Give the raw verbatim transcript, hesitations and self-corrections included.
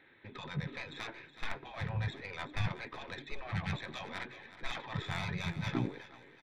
dove defensa, poi non es- en las tardes con destino a la base Dover, de la Fuerza Aérea de la U S.